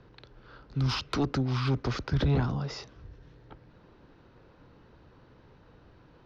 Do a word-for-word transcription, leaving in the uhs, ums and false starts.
Ну что ты уже повторялась?